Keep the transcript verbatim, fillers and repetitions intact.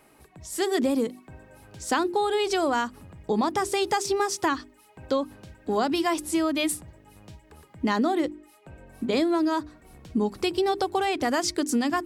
すぐ出る。さんコール以上はお待たせいたしましたとお詫びが必要です。名乗る。電話が目的のところへ正しくつながって